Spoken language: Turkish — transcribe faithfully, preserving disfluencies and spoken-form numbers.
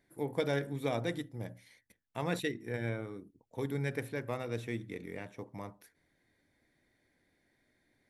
O kadar uzağa da gitme. Ama şey e, koyduğun hedefler bana da şey geliyor. Yani çok mant